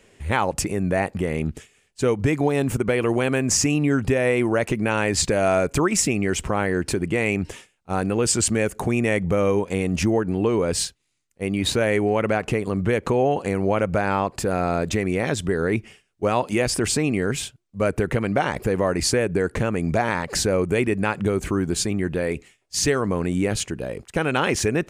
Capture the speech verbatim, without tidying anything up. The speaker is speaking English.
out in that game. So big win for the Baylor women. Senior Day recognized uh, three seniors prior to the game, uh, Nalissa Smith, Queen Egbo, and Jordan Lewis. And you say, well, what about Caitlin Bickle and what about uh, Jamie Asbury? Well, yes, they're seniors, but they're coming back. They've already said they're coming back, so they did not go through the Senior Day ceremony yesterday. It's kind of nice, isn't it?